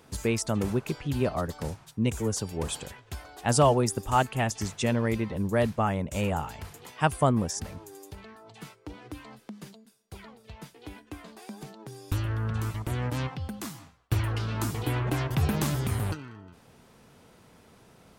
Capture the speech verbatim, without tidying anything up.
is based on the Wikipedia article, Nicholas of Worcester. As always, the podcast is generated and read by an A I. Have fun listening.